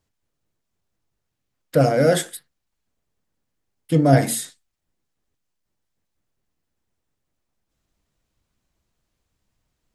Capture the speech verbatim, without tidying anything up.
Tá, eu acho que que mais?